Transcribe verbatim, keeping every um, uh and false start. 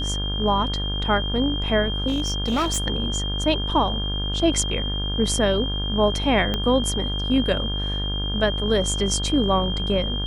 Socrates, Lot, Tarquin, Pericles, Demosthenes, Saint Paul, Shakespeare, Rousseau, Voltaire, Goldsmith, Hugo, but the list is too long to give.